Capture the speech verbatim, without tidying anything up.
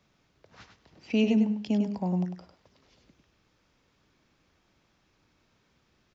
фильм кинг конг